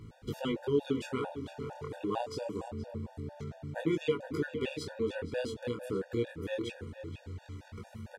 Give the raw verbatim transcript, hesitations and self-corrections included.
The Thycosin trap. Lots of them. Two Chuck Curry Basin was our best bet for a good adventure.